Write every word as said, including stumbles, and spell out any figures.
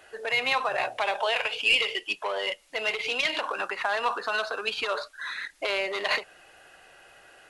el premio para, para poder recibir ese tipo de, de merecimientos con lo que sabemos que son los servicios eh, de las